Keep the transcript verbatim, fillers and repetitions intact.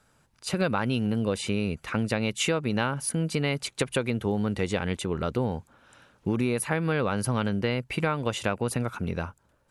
책을 많이 읽는 것이 당장의 취업이나 승진에 직접적인 도움은 되지 않을지 몰라도 우리의 삶을 완성하는 데 필요한 것이라고 생각합니다.